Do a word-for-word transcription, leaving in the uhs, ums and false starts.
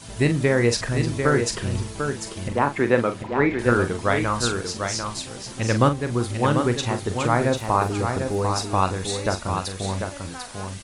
Then various kinds then of various birds kinds came, of birds came, and after them a great herd of rhinoceroses. rhinoceroses. And among them was and one which had the dried up body of the boy's father stuck on its horn.